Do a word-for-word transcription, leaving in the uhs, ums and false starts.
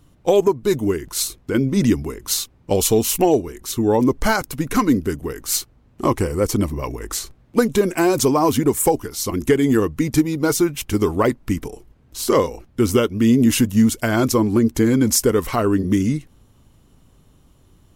All the big wigs, then medium wigs, also small wigs who are on the path to becoming big wigs. Okay, that's enough about wigs. LinkedIn Ads allows you to focus on getting your B two B message to the right people. So, does that mean you should use ads on LinkedIn instead of hiring me?